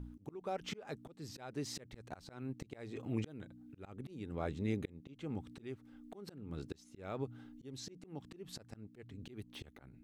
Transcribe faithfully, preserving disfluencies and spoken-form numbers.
گلوکار چھِ اَکہِ کھۄتہٕ زیادٕ سٮ۪ٹ ہٮ۪تھ آسان تِکیازِ اوٚنٛگجن لاگنہٕ یِنہٕ واجنہِ گھنٹی چھِ مُختٔلِف کُنٛزن منٛز دٔستِیاب ییٚمہِ سۭتۍ تِم مُختٔلِف سطحن پٮ۪ٹھ گٮ۪وِتھ چھِ ہٮ۪کان